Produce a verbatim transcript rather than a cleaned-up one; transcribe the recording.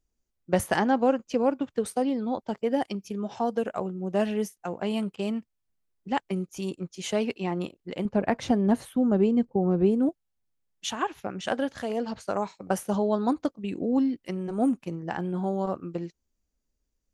بس انا برضه انت برضه بتوصلي لنقطة كده، انت المحاضر او المدرس او ايا كان، لا انت انت شايف يعني الانتر اكشن نفسه ما بينك وما بينه. مش عارفة، مش قادرة اتخيلها بصراحة، بس هو المنطق بيقول ان ممكن، لان هو